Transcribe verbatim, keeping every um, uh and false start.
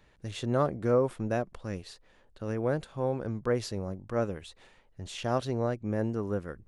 They should not go from that place till they went home embracing like brothers, and shouting like men delivered.